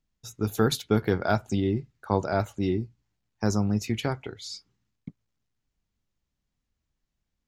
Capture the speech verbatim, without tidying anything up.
The first book of Athlyi, called Athlyi, has only two chapters.